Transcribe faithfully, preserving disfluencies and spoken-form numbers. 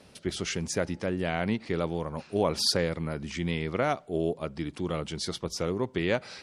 spesso scienziati italiani che lavorano o al CERN di Ginevra o addirittura all'Agenzia Spaziale Europea